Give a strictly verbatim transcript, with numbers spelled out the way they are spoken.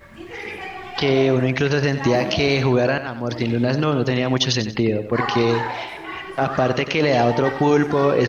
que uno incluso sentía que jugaran a Amor sin Lunas no, no tenía mucho sentido, porque aparte que le da otro pulpo, es